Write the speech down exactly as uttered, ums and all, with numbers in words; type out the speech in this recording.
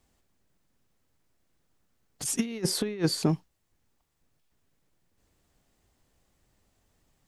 Isso, isso.